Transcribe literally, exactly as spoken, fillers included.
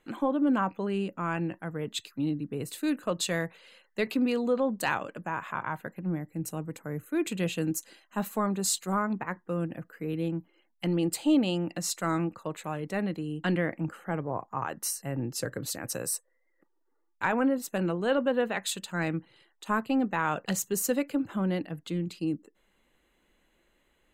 hold a monopoly on a rich community-based food culture, there can be little doubt about how African-American celebratory food traditions have formed a strong backbone of creating and maintaining a strong cultural identity under incredible odds and circumstances. I wanted to spend a little bit of extra time talking about a specific component of Juneteenth